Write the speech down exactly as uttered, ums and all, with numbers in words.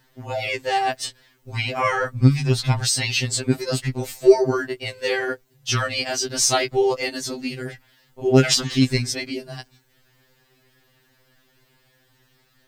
way that we are moving those conversations and moving those people forward in their journey as a disciple and as a leader? What are some key things maybe in that?